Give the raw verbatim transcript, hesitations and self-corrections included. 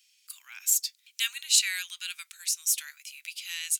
rest. Now I'm going to share a little bit of a personal story with you because